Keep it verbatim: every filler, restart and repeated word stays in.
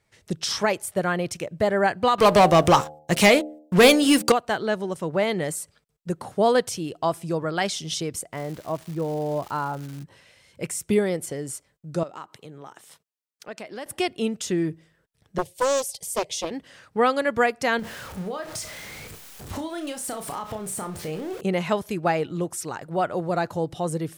the traits that I need to get better at, blah, blah, blah, blah, blah, okay? When you've got that level of awareness, the quality of your relationships and of your um, experiences go up in life. Okay, let's get into the first section where I'm going to break down what pulling yourself up on something in a healthy way looks like, what or what I call positive